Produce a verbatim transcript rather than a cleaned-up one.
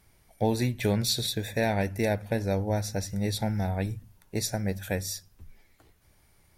Rosie Jones se fait arrêter après avoir assassiné son mari et sa maîtresse.